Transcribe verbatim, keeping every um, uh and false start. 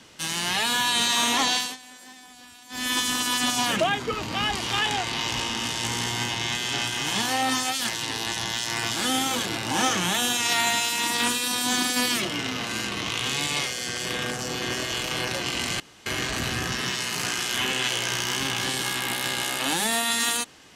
Banjo, fire, fire!